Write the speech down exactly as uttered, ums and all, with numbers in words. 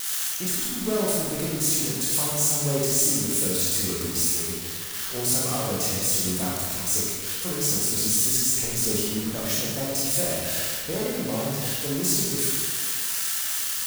If you well from beginning student find some way to see the first two of these three, or some other test to without the classic, for instance, Missus Fisk's painstaking reproduction of Vanity Fair, bear in mind the list of different